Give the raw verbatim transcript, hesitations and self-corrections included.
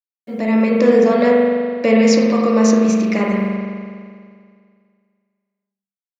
Temperamento de Donna, pero es un poco más sofisticada.